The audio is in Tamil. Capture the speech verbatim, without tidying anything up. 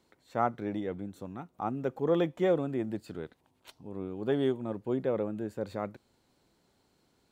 ஷாட் ரெடி அப்படின்னு சொன்னால் அந்த குரலுக்கே அவர் வந்து எந்திரிச்சிருவார். ஒரு உதவி இயக்குனர் போயிட்டு அவரை வந்து சார் ஷாட்